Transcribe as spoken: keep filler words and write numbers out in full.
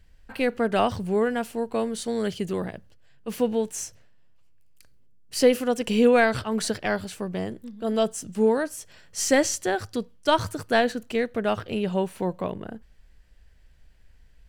keer per dag woorden naar voren komen zonder dat je het doorhebt. Bijvoorbeeld, stel voor dat ik heel erg angstig ergens voor ben, mm-hmm. kan dat woord zestig tot tachtigduizend keer per dag in je hoofd voorkomen.